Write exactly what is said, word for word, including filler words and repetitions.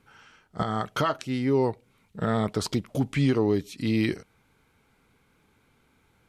Как ее, так сказать, купировать и